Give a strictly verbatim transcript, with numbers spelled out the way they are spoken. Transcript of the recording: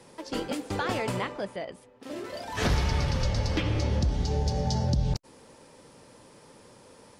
inspired necklaces.